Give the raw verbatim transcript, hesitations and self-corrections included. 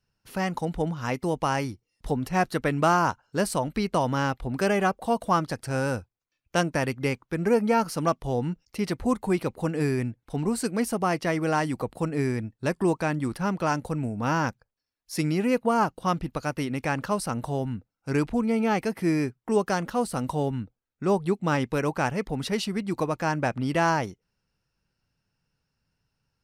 แฟนของผมหายตัวไปผมแทบจะเป็นบ้าและสองปีต่อมาผมก็ได้รับข้อความจากเธอตั้งแต่เด็กๆเป็นเรื่องยากสำหรับผมที่จะพูดคุยกับคนอื่นผมรู้สึกไม่สบายใจเวลาอยู่กับคนอื่นและกลัวการอยู่ท่ามกลางคนหมู่มากสิ่งนี้เรียกว่าความผิดปกติในการเข้าสังคมหรือพูดง่ายๆก็คือกลัวการเข้าสังคมโลกยุคใหม่เปิดโอกาสให้ผมใช้ชีวิตอยู่กับอาการแบบนี้ได้